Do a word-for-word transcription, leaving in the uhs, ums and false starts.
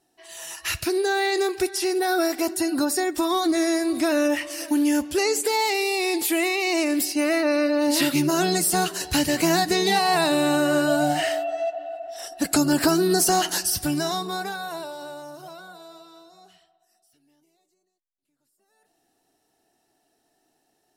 아픈 너의 눈빛이 나와 같은 곳을 보는 걸 When you please stay in dreams, yeah. 저기 멀리서 바다가 들려 꿈을 건너서 숲을 너머로